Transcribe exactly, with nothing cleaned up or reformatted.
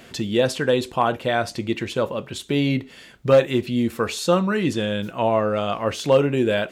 to yesterday's podcast to get yourself up to speed. But if you, for some reason, are uh, are slow to do that,